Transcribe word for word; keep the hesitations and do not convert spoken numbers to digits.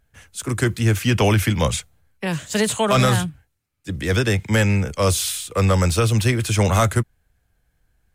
så skal du købe de her fire dårlige film også. Ja, så det tror du, når, det er? Jeg ved det ikke, men også, og når man så som tv-station har købt